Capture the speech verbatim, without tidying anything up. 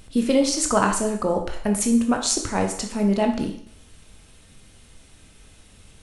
He finished his glass at a gulp and seemed much surprised to find it empty.